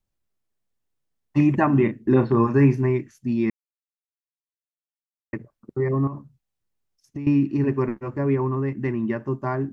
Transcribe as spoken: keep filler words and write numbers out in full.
Y también los juegos de Disney, sí, había uno, sí, y recuerdo que había uno de, de Ninja Total,